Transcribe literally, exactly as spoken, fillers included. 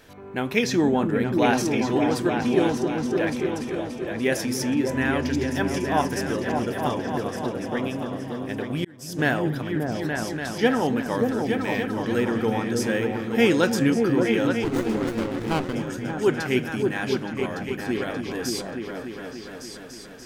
Now, in case you were wondering, Glass-Steagall was repealed decades ago, and the S E C is now just an empty office building with a phone constantly ringing and a weird smell coming from it. General MacArthur, the man would later go on to say, "Hey, let's nuke Korea," would take the National Guard to clear out this.